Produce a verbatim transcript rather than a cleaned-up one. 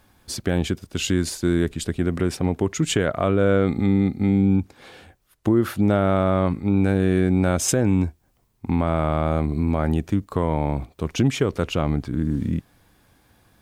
Sypianie się to też jest jakieś takie dobre samopoczucie, ale mm, wpływ na, na sen ma, ma nie tylko to, czym się otaczamy,